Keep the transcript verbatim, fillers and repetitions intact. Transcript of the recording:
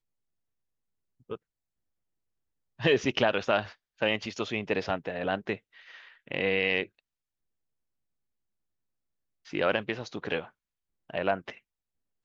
Sí, claro, está, está bien chistoso e interesante. Adelante. Eh, sí, ahora empiezas tú, creo. Adelante.